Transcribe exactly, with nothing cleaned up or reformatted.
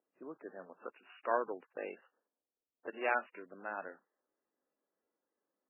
She looked at him with such a startled face that he asked her the matter.